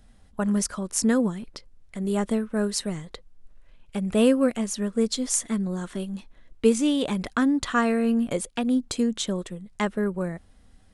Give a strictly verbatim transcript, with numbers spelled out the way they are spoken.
One was called Snow White, and the other Rose Red, and they were as religious and loving, busy and untiring as any two children ever were.